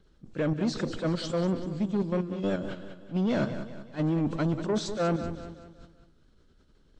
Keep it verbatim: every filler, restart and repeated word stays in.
прям близко, потому что он увидел во мне меня, а не, а не просто